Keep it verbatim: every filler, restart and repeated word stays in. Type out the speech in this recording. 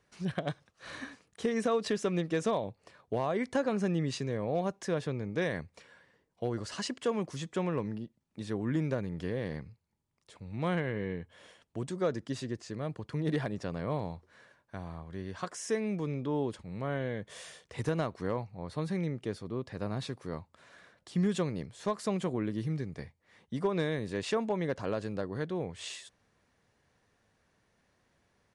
케이 사오칠삼님께서 와 일타 강사님이시네요. 하트 하셨는데 어 이거 사십 점을 구십 점을 넘기 이제 올린다는 게 정말 모두가 느끼시겠지만 보통 일이 아니잖아요. 아, 우리 학생분도 정말 대단하고요. 어, 선생님께서도 대단하시고요. 김유정님, 수학 성적 올리기 힘든데 이거는 이제 시험 범위가 달라진다고 해도 시...